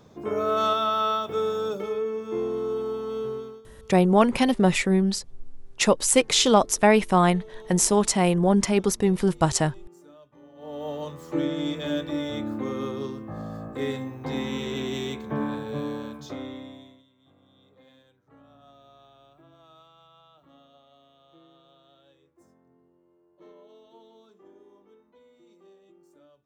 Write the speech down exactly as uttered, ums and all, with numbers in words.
Drain one can of mushrooms. Chop six shallots very fine and sauté in one tablespoonful of butter.